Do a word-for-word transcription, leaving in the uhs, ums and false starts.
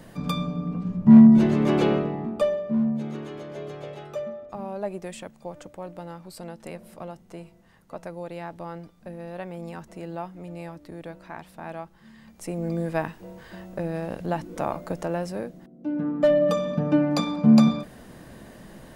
A legidősebb korcsoportban, a huszonöt év alatti kategóriában Reményi Attila Miniatűrök hárfára című műve lett a kötelező.